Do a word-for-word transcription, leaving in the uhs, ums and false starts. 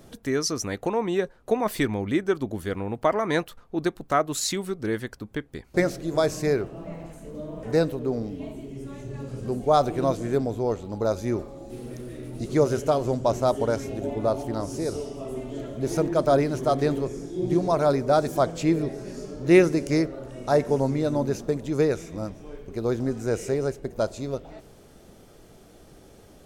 certezas na economia, como afirma o líder do governo no parlamento, o deputado Silvio Drevek, do P P. Penso que vai ser, dentro de um, de um quadro que nós vivemos hoje no Brasil, e que os estados vão passar por essas dificuldades financeiras, de Santa Catarina está dentro de uma realidade factível, desde que a economia não despenque de vez, né? Porque em dois mil e dezesseis a expectativa